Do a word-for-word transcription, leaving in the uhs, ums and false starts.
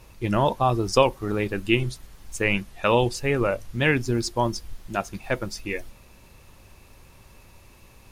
In all other Zork-related games, saying "Hello, sailor" merits the response "Nothing happens here".